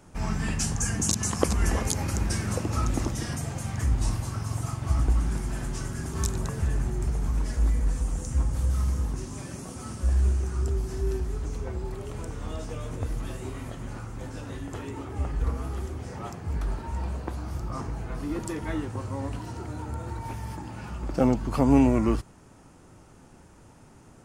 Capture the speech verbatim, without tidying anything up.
De calle, por favor. Están empujando uno de los